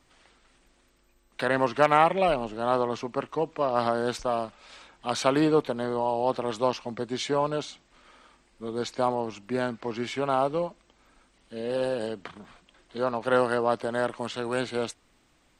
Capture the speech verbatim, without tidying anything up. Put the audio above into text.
queremos ganarla, hemos ganado la Supercopa, esta ha salido, tenemos otras dos competiciones donde estamos bien posicionados. Eh, yo no creo que va a tener consecuencias